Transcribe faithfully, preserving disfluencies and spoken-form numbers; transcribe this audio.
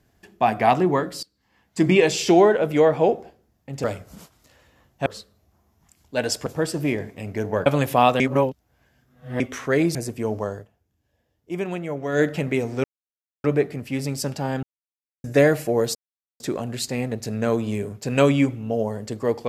by godly works, to be assured of your hope, and to pray. Let us persevere in good work. Heavenly Father, we praise because of your word. Even when your word can be a little, little bit confusing sometimes, therefore, to understand and to know you, to know you more, and to grow closer.